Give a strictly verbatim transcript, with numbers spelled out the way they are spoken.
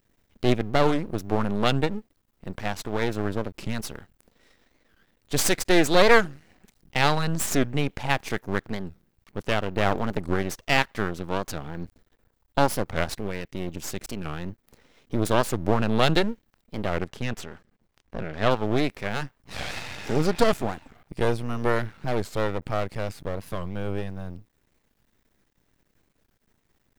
David Bowie was born in London and passed away as a result of cancer. Just six days later, Alan Sidney Patrick Rickman, without a doubt one of the greatest actors of all time, also passed away at the age of sixty-nine. He was also born in London and died of cancer. Been a hell of a week, huh? It was a tough one. You guys remember how we started a podcast about a film movie and then